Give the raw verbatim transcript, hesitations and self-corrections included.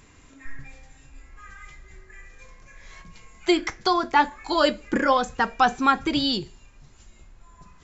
ты кто такой просто посмотри